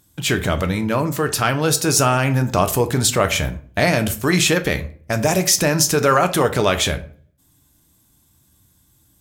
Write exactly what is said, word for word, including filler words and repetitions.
Furniture Company, known for timeless design and thoughtful construction, and free shipping, and that extends to their outdoor collection.